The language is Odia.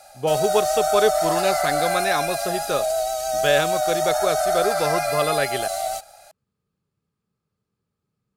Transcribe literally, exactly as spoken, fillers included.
ବହୁ ବର୍ଷ ପରେ ପୁରୁଣା ସାଙ୍ଗମାନେ ଆମ ସହିତ ବ୍ୟାୟାମ କରିବାକୁ ଆସିବାରୁ ବହୁତ ଭଲ ଲାଗିଲା।